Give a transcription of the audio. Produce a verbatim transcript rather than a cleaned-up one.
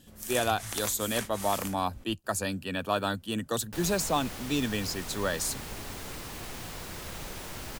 vielä, jos on epävarmaa pikkasenkin, että laitetaan kiinni, koska kyseessä on win-win situation.